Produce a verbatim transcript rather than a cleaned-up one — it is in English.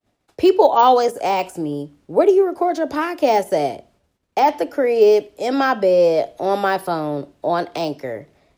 People always ask me, where do you record your podcast at? At the crib, in my bed, on my phone, on Anchor.